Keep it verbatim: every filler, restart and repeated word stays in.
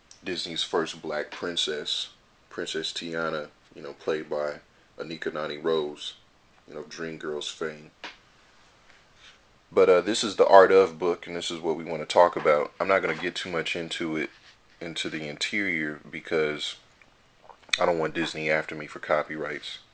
Disney's first black princess, Princess Tiana, you know, played by Anika Noni Rose, you know, Dreamgirls fame. But uh, this is the Art of book, and this is what we want to talk about. I'm not going to get too much into it, into the interior, because I don't want Disney after me for copyrights.